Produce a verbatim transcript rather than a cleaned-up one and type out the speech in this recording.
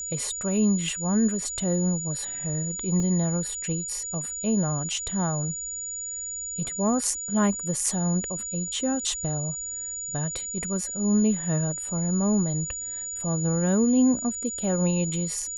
A strange, wondrous tone was heard in the narrow streets of a large town. It was like the sound of a church bell, but it was only heard for a moment, for the rolling of the carriages